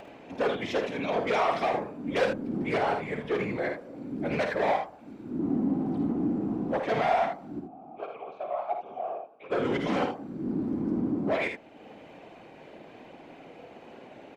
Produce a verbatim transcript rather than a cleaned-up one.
بشكل أو بآخر يد في هذه الجريمة النكراء. وكما يبلغ سماحته إلى الوجوه وإذ